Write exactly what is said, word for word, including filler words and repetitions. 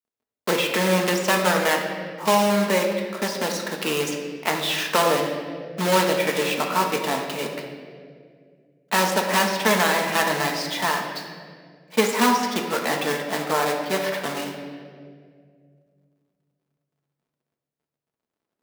which during December meant home-baked Christmas cookies and Stollen, more than traditional coffee time cake. As the pastor and I had a nice chat, his housekeeper entered and brought a gift for me.